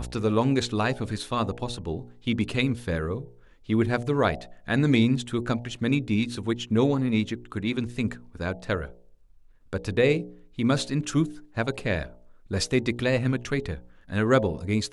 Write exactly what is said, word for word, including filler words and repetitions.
After the longest life of his father possible, he became pharaoh. He would have the right and the means to accomplish many deeds of which no one in Egypt could even think without terror. But today he must in truth have a care, lest they declare him a traitor and a rebel against